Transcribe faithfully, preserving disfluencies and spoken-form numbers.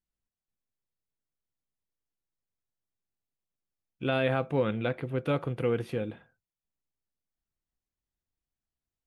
La de Japón, la que fue toda controversial.